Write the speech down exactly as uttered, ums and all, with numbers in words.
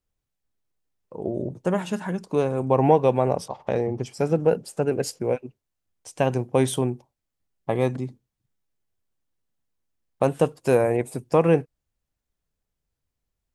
وبتعمل شوية حاجات كو- برمجة بمعنى أصح، يعني أنت مش بتستخدم بقى بتستخدم اس كيو ال، تستخدم بايثون، الحاجات دي. فأنت بت... يعني بتضطر